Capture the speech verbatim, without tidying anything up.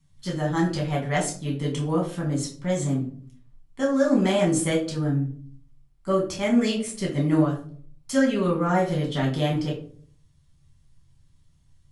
After the hunter had rescued the dwarf from his prison, the little man said to him, "Go ten leagues to the north till you arrive at a gigantic